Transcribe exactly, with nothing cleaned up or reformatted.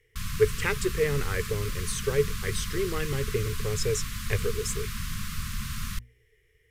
With Tap to Pay on iPhone and Stripe, I streamline my payment process effortlessly.